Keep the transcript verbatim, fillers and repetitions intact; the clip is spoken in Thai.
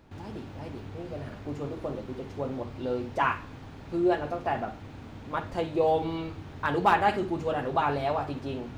ได้ดิได้ดิไม่มีปัญหากูชวนทุกคนเดี๋ยวกูจะชวนหมดเลยจ้ะเพื่อนเราตั้งแต่แบบมัธยมอนุบาลได้คือกูชวนอนุบาลแล้วอ่ะจริง